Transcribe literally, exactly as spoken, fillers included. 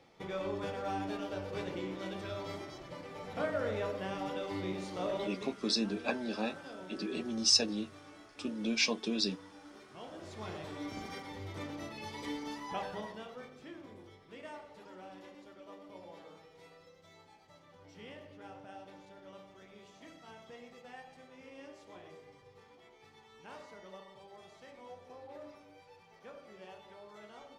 Il est composé de Amy Ray et de Émilie Salier, toutes deux chanteuses et Now circle up four, sing old four, go through that door and I'll